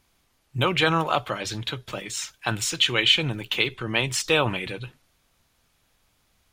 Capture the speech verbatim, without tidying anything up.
No general uprising took place, and the situation in the Cape remained stalemated.